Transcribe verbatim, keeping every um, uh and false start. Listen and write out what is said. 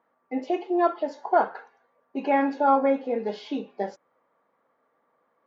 and taking up his crook, began to awaken the sheep that